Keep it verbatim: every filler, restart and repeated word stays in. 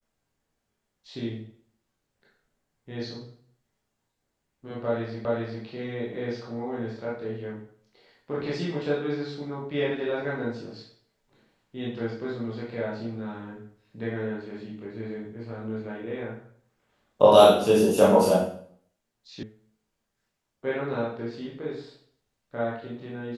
eso me parece que es como buena estrategia. Porque sí, muchas veces uno pierde las ganancias y entonces pues uno se queda sin nada de ganancias y pues ese- esa no es la idea. Total, sí, sí, cien por ciento. Sí. Pero nada, pues sí, pues cada quien tiene ahí